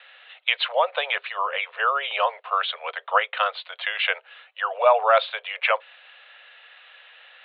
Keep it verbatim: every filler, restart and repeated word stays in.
It's one thing if you're a very young person with a great constitution, you're well rested, you jump...